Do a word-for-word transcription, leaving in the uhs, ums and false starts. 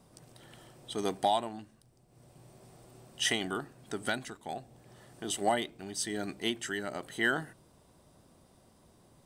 So the bottom chamber, the ventricle, is white, and we see an atria up here.